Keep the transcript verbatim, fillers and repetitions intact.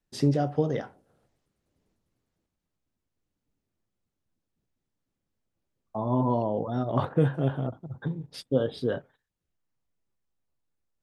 新加坡的呀。哦，哇哦，是是，